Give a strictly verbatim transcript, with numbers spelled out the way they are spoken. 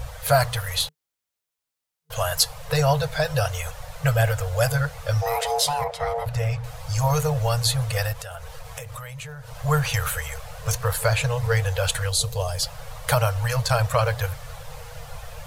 factories, plants, they all depend on you. No matter the weather, emergency, or time of day, you're the ones who get it done. At Grainger, we're here for you with professional-grade industrial supplies. Count on real-time product of...